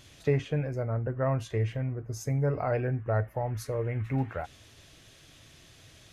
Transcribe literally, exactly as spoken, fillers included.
Station is an underground station with a single island platform serving two tracks.